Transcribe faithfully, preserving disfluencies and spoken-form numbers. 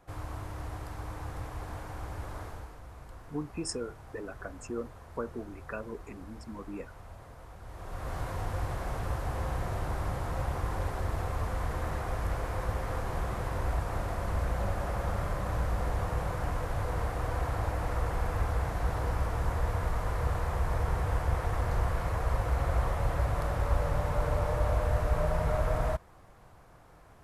Un teaser de la canción fue publicado el mismo día.